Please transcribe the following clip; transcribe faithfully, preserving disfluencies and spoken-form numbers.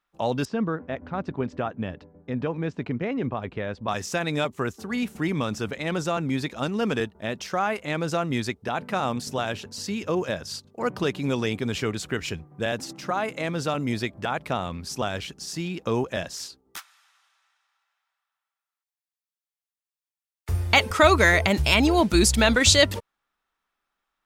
all December at consequence dot net. And don't miss the companion podcast by signing up for three free months of Amazon Music Unlimited at try amazon music dot com slash C O S or clicking the link in the show description. That's try amazon music dot com slash C O S. At Kroger, an annual Boost membership